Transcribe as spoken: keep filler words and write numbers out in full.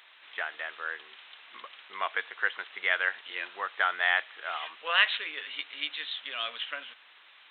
John Denver and Muppets of Christmas Together. Yeah. You worked on that. Um, well, actually, he he just, you know, I was friends with